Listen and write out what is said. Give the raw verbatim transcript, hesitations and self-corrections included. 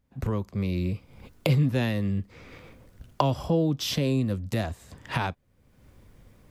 broke me, and then a whole chain of death happened.